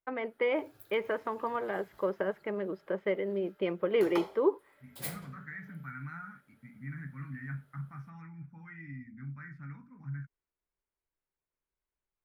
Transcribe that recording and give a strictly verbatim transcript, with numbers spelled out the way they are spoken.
Básicamente, esas son como las cosas que me gusta hacer en mi tiempo libre. ¿Y tú? Bueno, tú que vives en Panamá y y vienes de Colombia, ¿ya has pasado algún hobby de un país al otro? ¿O has